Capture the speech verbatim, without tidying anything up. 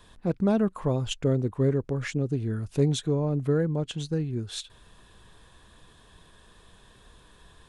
At Manor Cross, during the greater portion of the year, things go on very much as they used.